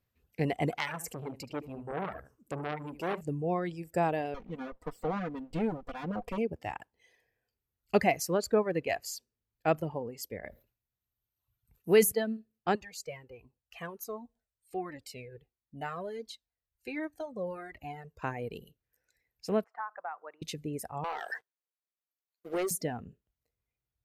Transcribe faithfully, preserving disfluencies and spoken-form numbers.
and, and asking him to give you more. The more you give, the more you've got to, you know, perform and do, but I'm okay with that. Okay, so let's go over the gifts of the Holy Spirit. Wisdom, understanding, counsel, fortitude, knowledge, fear of the Lord, and piety. So let's talk about what each of these are. Wisdom.